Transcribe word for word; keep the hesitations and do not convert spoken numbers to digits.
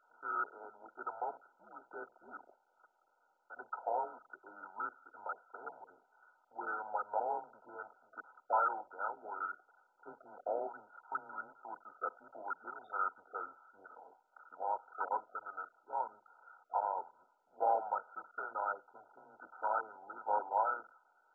sure, and within a month he was dead too. And it caused a rift in my family where my mom began to just spiral downward, taking all these free resources that people were giving her because, you know, she lost her husband and her son, um, while my sister and I continued to try and live our lives